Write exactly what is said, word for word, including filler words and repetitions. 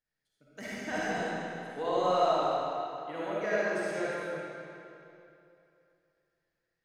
Well, uh, you know, one guy was judging